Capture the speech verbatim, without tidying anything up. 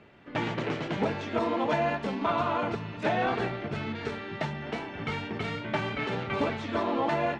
What you gonna wear tomorrow? Tell me. What you gonna wear